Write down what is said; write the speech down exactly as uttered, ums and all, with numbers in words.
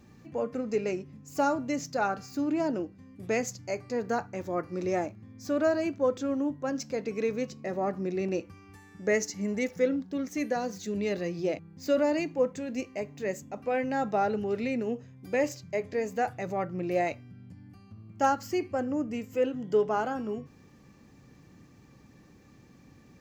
ਪੋਟਰੂ ਦੇ ਲਈ ਸਾਊਥ ਦੇ ਸਟਾਰ ਸੂਰਿਆ ਨੂੰ ਬੈਸਟ ਐਕਟਰ ਦਾ ਐਵਾਰਡ ਮਿਲਿਆ ਹੈ। ਸੋਰਾ ਰਈ ਪੋਟਰੂ ਨੂੰ ਪੰਜ ਕੈਟੇਗਰੀ ਵਿੱਚ ਐਵਾਰਡ ਮਿਲੇ ਨੇ। Best Hindi film Tulsidas junior ਰਹੀ ਹੈ। ਸੋਰਾ ਰਈ ਪੋਟਰੂ ਦੀ ਐਕਟਰੈਸ ਅਪਰਨਾ ਬਾਲਮੁਰਲੀ ਨੂੰ ਬੈਸਟ ਐਕਟਰੈਸ ਦਾ ਐਵਾਰਡ ਮਿਲਿਆ ਹੈ। ਤਾਪਸੀ ਪੰਨੂ ਦੀ ਫਿਲਮ ਦੁਬਾਰਾ ਨੂੰ